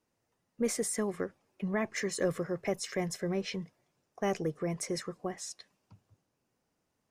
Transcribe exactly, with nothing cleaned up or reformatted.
Missus Silver, in raptures over her pet's transformation, gladly grants his request.